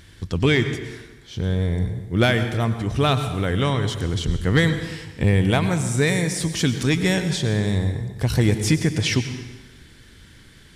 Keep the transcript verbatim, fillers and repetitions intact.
זאת הברית, שאולי טראמפ יוחלף, אולי לא, יש כאלה שמקווים. למה זה סוג של טריגר שככה יציק את השוק?